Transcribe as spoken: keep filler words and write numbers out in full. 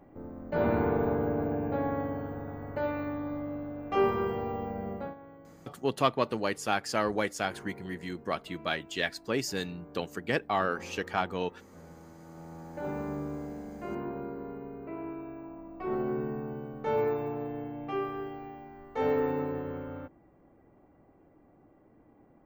We'll talk about the White Sox. Our White Sox Week in Review brought to you by Jack's Place. And don't forget our Chicago